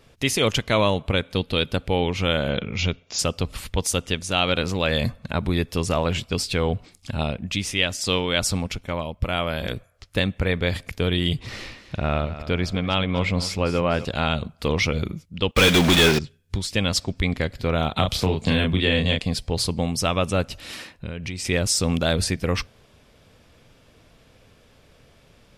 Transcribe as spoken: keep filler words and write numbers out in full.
Ty si očakával pred touto etapou, že, že sa to v podstate v závere zleje a bude to záležitosťou gé cé jazdcov. Ja som očakával práve ten priebeh, ktorý, ktorý sme mali možnosť sledovať a to, že dopredu bude pustená skupinka, ktorá absolútne nebude nejakým spôsobom zavadzať gé cé jazdcom, dajú si trošku